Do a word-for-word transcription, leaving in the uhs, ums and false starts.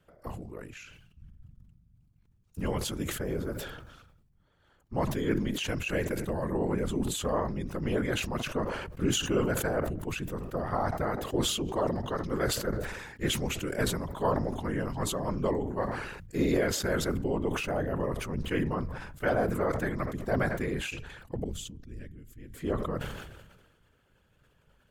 a húga is. Nyolcadik fejezet. Mathilde mit sem sejtett arról, hogy az utca, mint a mérges macska, prüszkölve felpuposította a hátát, hosszú karmokat növesztett, és most ő ezen a karmokon jön haza andalogva, éjjel szerzett boldogságával a csontjaiban, feledve a tegnapi temetést, a bosszút léhegő férfiakat.